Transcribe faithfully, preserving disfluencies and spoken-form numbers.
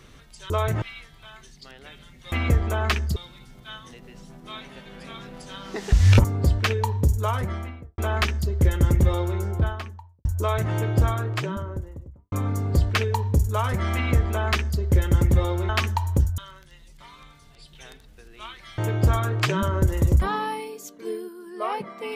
Life is my life. And it is it's blue like the Atlantic and I'm going down like the Titanic. It's blue like the Atlantic and I'm going down. I can't believe the Titanic. Eyes blue like the